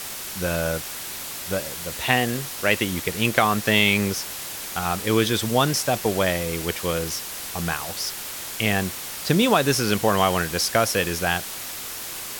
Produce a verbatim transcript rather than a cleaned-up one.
the the the pen, right, that you could ink on things. Um, it was just one step away, which was a mouse. And to me, why this is important, why I want to discuss it, is that